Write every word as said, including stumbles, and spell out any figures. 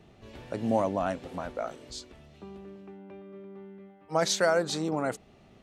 like more aligned with my values. My strategy when I